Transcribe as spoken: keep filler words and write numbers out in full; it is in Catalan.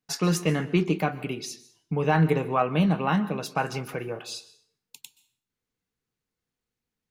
Els mascles tenen pit i cap gris, mudant gradualment a blanc a les parts inferiors.